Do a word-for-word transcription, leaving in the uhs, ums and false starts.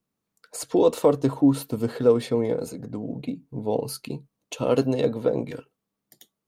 "Z półotwartych ust wychylał się język długi, wąski, czarny jak węgiel."